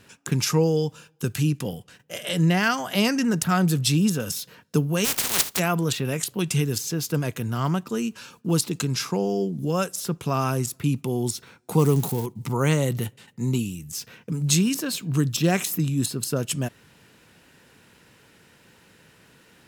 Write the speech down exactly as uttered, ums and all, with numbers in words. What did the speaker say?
control the people. And now, and in the times of Jesus, the way to establish an exploitative system economically was to control what supplies people's quote-unquote bread needs. Jesus rejects the use of such methods.